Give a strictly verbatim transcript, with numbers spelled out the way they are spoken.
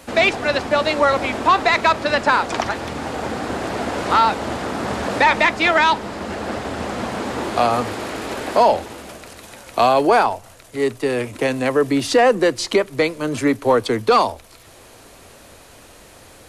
Basement of this building where it'll be pumped back up to the top. Uh, back, back to you, Ralph. Uh, oh. Uh, well, it uh, can never be said that Skip Binkman's reports are dull.